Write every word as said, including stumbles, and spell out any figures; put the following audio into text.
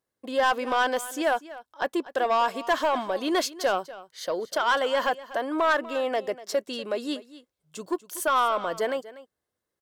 विमानस्य अतिप्रवाहितः मलिनश्च शौचालयः तन्मार्गेण गच्छति मयि जुगुप्सामजनयत्।